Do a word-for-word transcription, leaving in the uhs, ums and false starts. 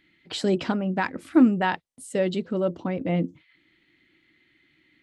Actually coming back from that surgical appointment,